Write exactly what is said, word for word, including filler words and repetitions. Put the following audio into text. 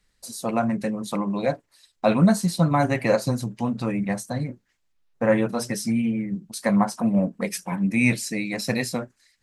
solamente en un solo lugar. Algunas sí son más de quedarse en su punto y ya está ahí, pero hay otras que sí buscan más como expandirse y hacer eso.